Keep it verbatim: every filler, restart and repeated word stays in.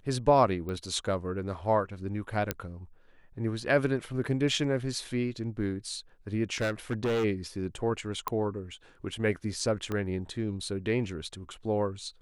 His body was discovered in the heart of the new catacomb, and it was evident from the condition of his feet and boots that he had tramped for days through the tortuous corridors which make these subterranean tombs so dangerous to explorers.